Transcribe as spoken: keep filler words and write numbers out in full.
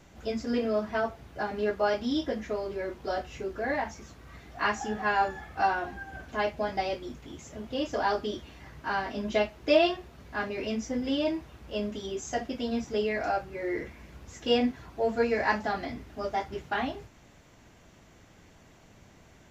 Insulin will help um, your body control your blood sugar as you, as you have um, type one diabetes. Okay, so I'll be uh, injecting um, your insulin in the subcutaneous layer of your skin over your abdomen. Will that be fine?